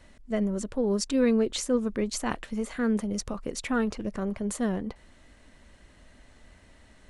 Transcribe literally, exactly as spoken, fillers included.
Then there was a pause, during which Silverbridge sat with his hands in his pockets, trying to look unconcerned.